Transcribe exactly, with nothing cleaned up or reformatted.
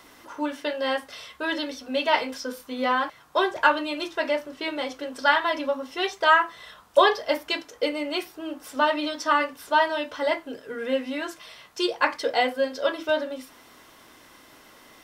cool findest. Würde mich mega interessieren. Und abonnieren nicht vergessen, viel mehr. Ich bin dreimal die Woche für euch da. Und es gibt in den nächsten zwei Videotagen zwei neue Paletten-Reviews, die aktuell sind. Und ich würde mich